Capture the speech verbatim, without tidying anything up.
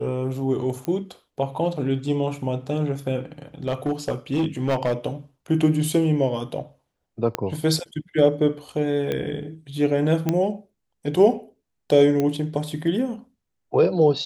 euh, jouer au foot. Par contre, le dimanche matin, je fais de la course à pied, du marathon, plutôt du semi-marathon. Je D'accord. fais ça depuis à peu près, je dirais, neuf mois. Et toi? T'as une routine particulière? Ouais, moi aussi.